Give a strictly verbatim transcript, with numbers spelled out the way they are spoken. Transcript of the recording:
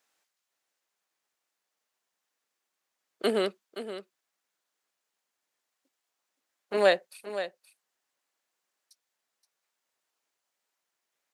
Mmh mh. Mmh mh. Ouais, ouais.